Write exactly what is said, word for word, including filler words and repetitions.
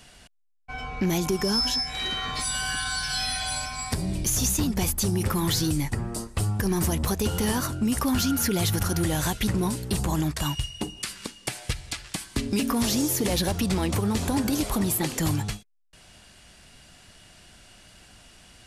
Mal de gorge? Sucez une pastille Mucoangine. Comme un voile protecteur, Mucoangine soulage votre douleur rapidement et pour longtemps. Mucoangine soulage rapidement et pour longtemps dès les premiers symptômes.